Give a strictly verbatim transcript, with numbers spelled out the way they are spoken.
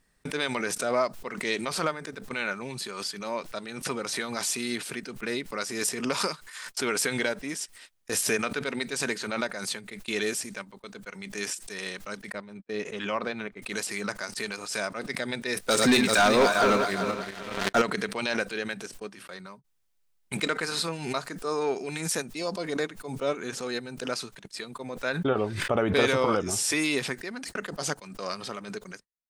Me molestaba porque no solamente te ponen anuncios, sino también su versión así free to play, por así decirlo, su versión gratis, este, no te permite seleccionar la canción que quieres y tampoco te permite este, prácticamente el orden en el que quieres seguir las canciones. O sea, prácticamente estás limitado a lo que, a lo que te pone aleatoriamente Spotify, ¿no? Y creo que eso es un, más que todo un incentivo para querer comprar, es obviamente la suscripción como tal. Claro, para evitar ese problema. Sí, efectivamente creo que pasa con todas, no solamente con esto.